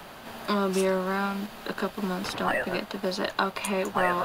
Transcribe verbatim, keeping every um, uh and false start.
I'll be around a couple months. Don't forget to visit. Okay, well,